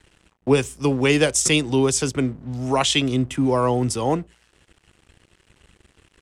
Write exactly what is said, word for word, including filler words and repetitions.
with the way that Saint Louis has been rushing into our own zone.